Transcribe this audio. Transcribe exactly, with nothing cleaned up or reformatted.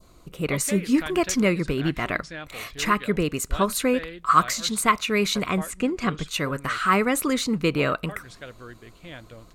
So you can get to know your baby better. Track your baby's pulse rate, oxygen saturation, and skin temperature with the high-resolution video. And